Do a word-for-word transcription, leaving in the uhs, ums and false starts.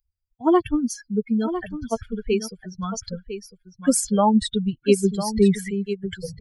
All at once, looking up at the thoughtful face of his master, Chris longed to be able to stay safe at home.